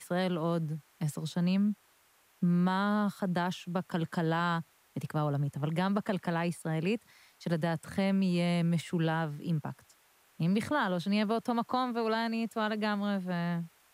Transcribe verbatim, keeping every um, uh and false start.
ישראל עוד עשר שנים? מה חדש בכלכלה, בתקווה עולמית, אבל גם בכלכלה הישראלית, שלדעתכם יהיה משולב אימפקט? אם בכלל, או שנהיה באותו מקום, ואולי אני טועה לגמרי ו...